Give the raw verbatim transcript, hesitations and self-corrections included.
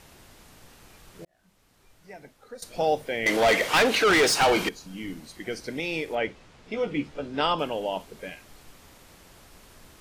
Yeah, the Chris Paul thing, like, I'm curious how he gets used, because to me, like, he would be phenomenal off the bench.